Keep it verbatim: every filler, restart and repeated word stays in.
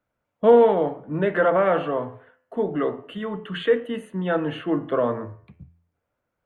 Ho, negravaĵo, kuglo, kiu tuŝetis mian ŝultron.